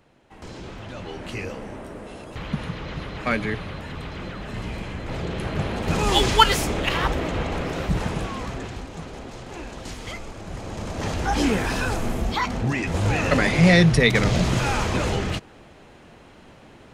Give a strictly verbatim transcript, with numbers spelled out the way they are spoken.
Double kill. Behind you. Oh, what is happening? Yeah. Got my head taken off.